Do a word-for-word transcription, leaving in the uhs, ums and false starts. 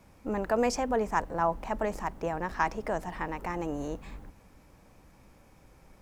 มันก็ไม่ใช่บริษัทเราแค่บริษัทเดียวนะคะที่เกิดสถานการณ์อย่างนี้